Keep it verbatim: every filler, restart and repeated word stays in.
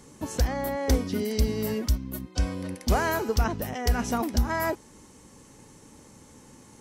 Sente quando bater a saudade.